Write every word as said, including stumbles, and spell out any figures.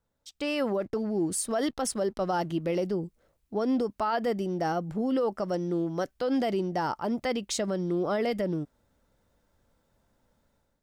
ಅಷ್ಟೇ ವಟುವು ಸ್ವಲ್ಪ ಸ್ವಲ್ಪವಾಗಿ ಬೆಳೆದು ಒಂದು ಪಾದದಿಂದ ಭೂಲೋಕವನ್ನೂ ಮತ್ತೊಂದರಿಂದ ಅಂತರಿಕ್ಷವನ್ನೂ ಅಳೆದನು.